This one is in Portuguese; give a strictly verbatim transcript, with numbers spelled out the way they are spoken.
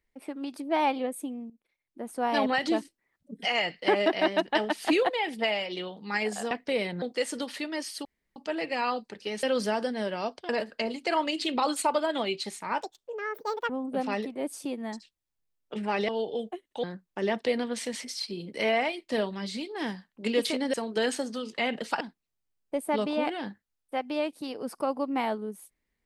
É filme de velho, assim, da sua Não é de. época. É, é, é, é- o filme é velho, mas a pena. O contexto do filme é super legal, porque era usada na Europa. É, é literalmente embalo de sábado à noite, sabe? Vamos usando Vale, aqui da China. vale, o, o- vale a pena você assistir. É, então, imagina. E Guilhotina são danças do. É, fa- você sabia, loucura? sabia que os cogumelos